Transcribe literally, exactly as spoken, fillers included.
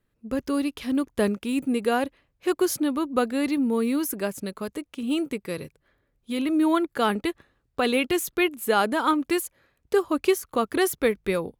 بطور کھینُک تنقیدی نگار ہیوٚکس نہٕ بہٕ بغٲر مویوٗس گژھنہٕ کھوتہٕ کِہنیہ تہ کٔرتھ ییٚلہ میون کانٹہٕ پلیٹس پیٹھ زیادٕ آمتس تہٕ ہوٚکھس کۄکرس پیٹھ پیوٚو۔